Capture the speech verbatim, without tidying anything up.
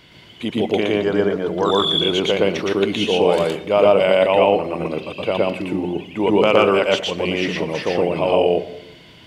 People can't get anything to work, and it is kind of tricky, so I got it back out, and I'm going to attempt to do a better explanation of showing how